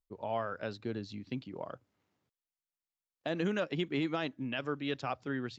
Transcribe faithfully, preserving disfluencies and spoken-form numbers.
are as good as you think you are. And who knows, he he might never be a top three receiver.